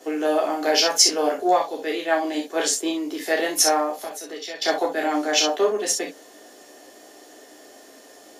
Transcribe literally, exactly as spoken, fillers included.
angajaților cu acoperirea unei părți din diferența față de ceea ce acoperă angajatorul, respectiv